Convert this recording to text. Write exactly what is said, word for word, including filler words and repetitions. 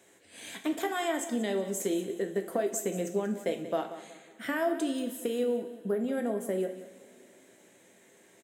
And can I ask, you know, obviously the quotes thing is one thing, but how do you feel when you're an author, you're